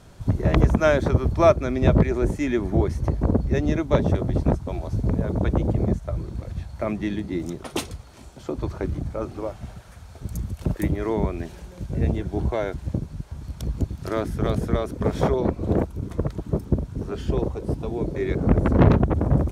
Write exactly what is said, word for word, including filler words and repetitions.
Я не знаю, что тут платно, меня пригласили в гости. Я не рыбачу обычно с помостом, я по диким местам рыбачу, там, где людей нет. Что тут ходить? Раз, два. Тренированный. Я не бухаю. Раз, раз, раз прошел. Зашел хоть с того берега.